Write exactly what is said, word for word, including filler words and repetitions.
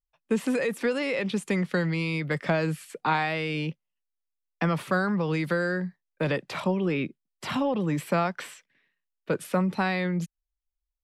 This is it's really interesting for me because I am a firm believer that it totally, totally sucks, but sometimes